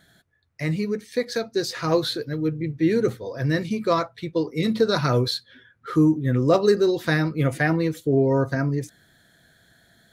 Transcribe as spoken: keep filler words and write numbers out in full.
And he would fix up this house and it would be beautiful. And then he got people into the house who, you know, lovely little family, you know, family of four, family of